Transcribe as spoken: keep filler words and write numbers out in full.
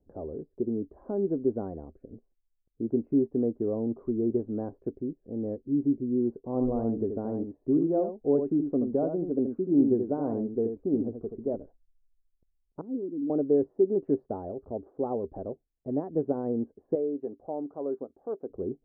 colors, giving you tons of design options. You can choose to make your own creative masterpiece in their easy-to-use online design studio, or choose from dozens of intriguing designs their team has put together. I ordered one of their signature styles called Flower Petal, and that design's sage and palm colors went perfectly